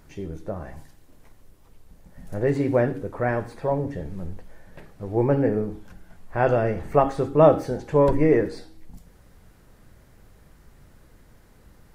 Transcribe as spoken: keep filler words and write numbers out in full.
She was dying. And as he went, the crowds thronged him, and a woman who had a flux of blood since twelve years